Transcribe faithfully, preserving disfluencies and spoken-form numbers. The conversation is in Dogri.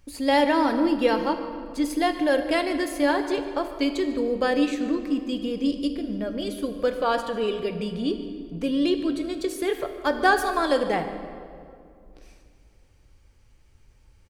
उसलै र्हान होई गेआ हा जिसलै क्लर्कै ने दस्सेआ जे हफ्ते च दो बारी शुरू कीती गेदी इक नमीं सुपरफास्ट रेलगड्डी गी दिल्ली पुज्जने च सिर्फ अद्धा समां लगदा ऐ!